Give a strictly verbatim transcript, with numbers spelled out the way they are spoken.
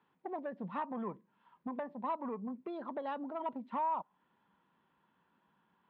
ว่ามึงเป็นสุภาพบุรุษมึงเป็นสุภาพบุรุษมึงปี้เขาไปแล้วมึงก็ต้องรับผิดชอบ